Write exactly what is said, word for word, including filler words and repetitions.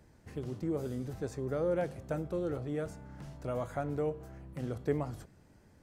Ejecutivos de la industria aseguradora que están todos los días trabajando en los temas